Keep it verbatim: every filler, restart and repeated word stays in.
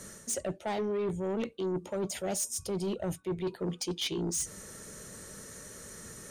A primary role in Poitrast's study of biblical teachings.